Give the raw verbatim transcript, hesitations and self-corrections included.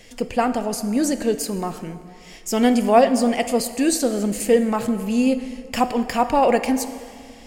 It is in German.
geplant, daraus ein Musical zu machen, sondern die wollten so einen etwas düstereren Film machen wie Kapp und Kappa oder kennst